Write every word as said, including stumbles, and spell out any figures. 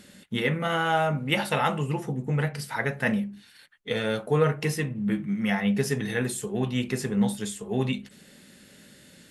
يا اما بيحصل عنده ظروف وبيكون مركز في حاجات تانية. آه، كولر كسب، يعني كسب الهلال السعودي، كسب النصر السعودي.